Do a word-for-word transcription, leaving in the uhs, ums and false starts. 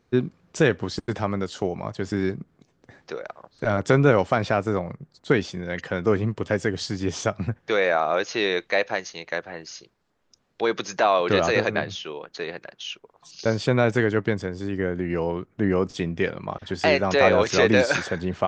这也不是他们的错嘛，就是对啊，呃，真的有犯下这种罪行的人，可能都已经不在这个世界上了。对啊，而且该判刑也该判刑，我也不知道，我觉对啊，得这也很难但是说，这也很难说。但现在这个就变成是一个旅游旅游景点了嘛，就是哎，让大对，家知道历我觉得史曾经发